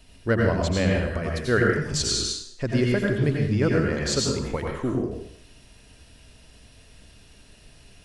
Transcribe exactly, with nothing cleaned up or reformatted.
Remblong's manner, by its very emphasis, had the effect of making the other man suddenly quite cool.